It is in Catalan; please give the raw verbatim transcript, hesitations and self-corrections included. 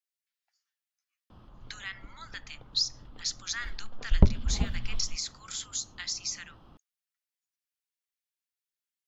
Durant molt de temps es posà en dubte l'atribució d'aquests discursos a Ciceró.